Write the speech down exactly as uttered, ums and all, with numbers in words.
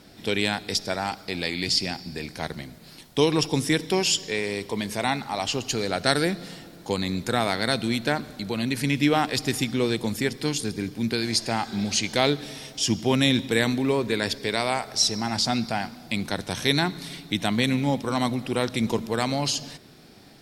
Victoria estará en la Iglesia del Carmen. Todos los conciertos eh, comenzarán a las ocho de la tarde con entrada gratuita y, bueno, en definitiva, este ciclo de conciertos, desde el punto de vista musical, supone el preámbulo de la esperada Semana Santa en Cartagena y también un nuevo programa cultural que incorporamos